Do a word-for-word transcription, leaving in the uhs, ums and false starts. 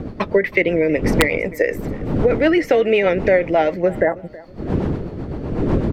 awkward fitting room experiences. What really sold me on Third Love was that